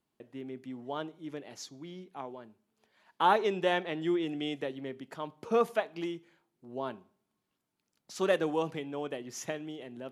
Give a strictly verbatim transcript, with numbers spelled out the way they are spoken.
that they may be one even as we are one. I in them and you in me, that you may become perfectly one, so that the world may know that you sent me and love